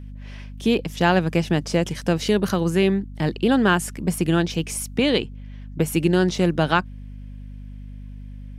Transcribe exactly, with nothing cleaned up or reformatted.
כי אפשר לבקש מהצ'אט לכתוב שיר בחרוזים על אילון מאסק בסגנון שייקספירי, בסגנון של ברק